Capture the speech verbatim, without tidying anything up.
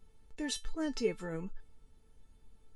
There's plenty of room.